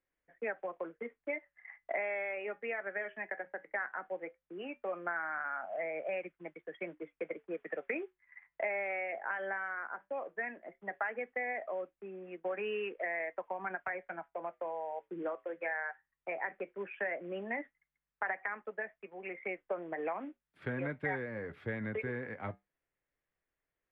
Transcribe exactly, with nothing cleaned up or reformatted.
που ακολουθήθηκε, η οποία βεβαίως είναι καταστατικά αποδεκτή το να έρει την εμπιστοσύνη της Κεντρική Επιτροπή. Ε, αλλά αυτό δεν συνεπάγεται ότι μπορεί ε, το κόμμα να πάει στον αυτόματο πιλότο για ε, αρκετούς ε, μήνες, παρακάμπτοντας τη βούληση των μελών. Φαίνεται, φαίνεται